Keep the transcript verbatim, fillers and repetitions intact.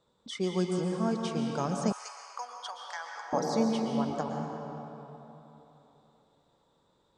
處會展開全港性公眾教育和宣傳運動。